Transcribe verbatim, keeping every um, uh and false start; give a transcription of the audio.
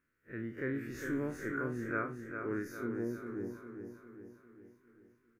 Elle y qualifie souvent ses candidats pour les seconds tours.